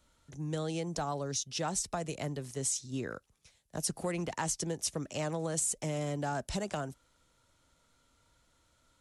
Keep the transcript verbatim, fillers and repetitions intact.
million dollars just by the end of this year. That's according to estimates from analysts and uh, Pentagon.